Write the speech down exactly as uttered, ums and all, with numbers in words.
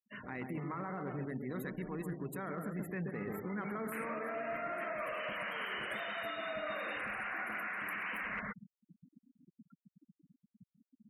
A E T I M Málaga dos mil veintidós, aquí podéis escuchar a los asistentes. Un aplauso.